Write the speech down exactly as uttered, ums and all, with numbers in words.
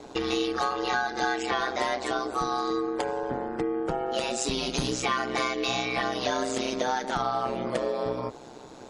一共有多少的祝福？演戏里想难免仍有许多痛苦。